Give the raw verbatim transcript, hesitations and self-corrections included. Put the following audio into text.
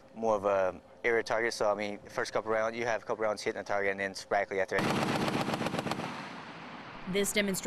more of a area target. So I mean, first couple rounds, you have a couple rounds hitting a target, and then sporadically after that. This demonstration.